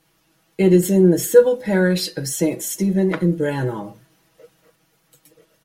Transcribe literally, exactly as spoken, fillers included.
It is in the civil parish of Saint Stephen-in-Brannall.